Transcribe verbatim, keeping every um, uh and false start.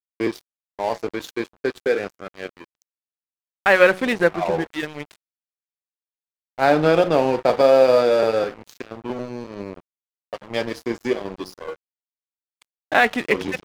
Nossa, isso fez muita diferença na minha vida. Ah, eu era feliz, é porque eu bebia muito. Ah, eu não era não, eu tava enchendo um... Tava me anestesiando só. É, que, é que